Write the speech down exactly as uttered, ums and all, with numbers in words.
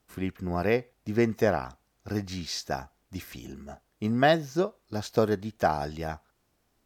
Philippe Noiret diventerà regista di film. In mezzo la storia d'Italia,